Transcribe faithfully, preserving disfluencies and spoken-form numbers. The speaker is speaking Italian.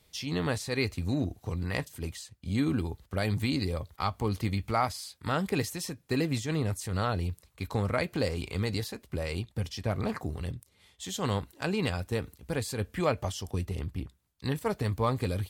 cinema e serie tv con Netflix, Hulu, Prime Video, Apple T V Plus, ma anche le stesse televisioni nazionali che con Rai Play e Mediaset Play, per citarne alcune, si sono allineate per essere più al passo coi tempi. Nel frattempo anche la